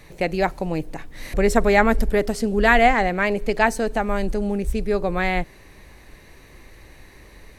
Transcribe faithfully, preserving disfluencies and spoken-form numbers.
iniciativas como esta. Por eso apoyamos estos proyectos singulares. Además, en este caso estamos en un municipio como es